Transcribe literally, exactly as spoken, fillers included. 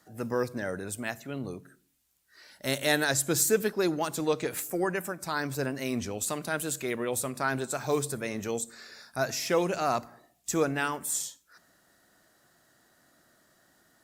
the birth narratives, Matthew and Luke. And I specifically want to look at four different times that an angel, sometimes it's Gabriel, sometimes it's a host of angels, uh, showed up to announce